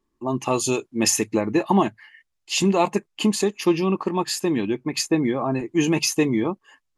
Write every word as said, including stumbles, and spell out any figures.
falan tarzı mesleklerdi ama şimdi artık kimse çocuğunu kırmak istemiyor, dökmek istemiyor, hani üzmek istemiyor.